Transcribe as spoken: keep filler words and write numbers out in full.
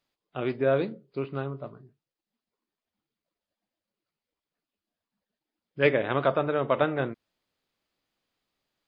අවිද්‍යාවෙන් තෘෂ්ණාවෙම තමයි. ඒකයි හැම කතන්දරෙම පටන් ගන්න